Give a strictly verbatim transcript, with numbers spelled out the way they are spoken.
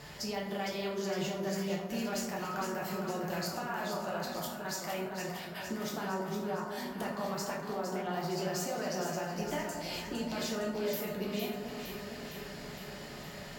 hi ha relleus de juntes directives que no acaben de fer un bon traspàs, o que les persones que entren no estan a l'altura de com està actualment la legislació vers les entitats, i per això vam voler fer primer